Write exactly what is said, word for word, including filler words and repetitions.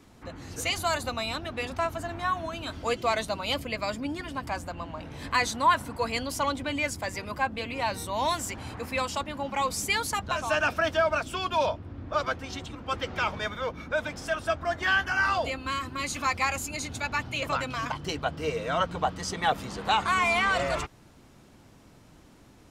Seis horas da manhã, meu bem, eu já tava fazendo minha unha. Oito horas da manhã, fui levar os meninos na casa da mamãe. Às nove, fui correndo no salão de beleza, fazer o meu cabelo. E às onze, eu fui ao shopping comprar o seu sapato. Sai da frente aí, ô braçudo! Ah, mas tem gente que não pode ter carro mesmo, viu? Eu vejo que você não sabe pra onde anda, não! Valdemar, mais devagar, assim a gente vai bater, Valdemar. Bater, bater. É a hora que eu bater, você me avisa, tá? Ah, é a hora é. que eu...